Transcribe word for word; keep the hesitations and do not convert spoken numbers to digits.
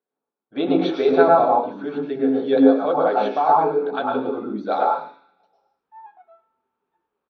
Wenig später bauen die Flüchtlinge hier erfolgreich Spargel und andere Gemüse an.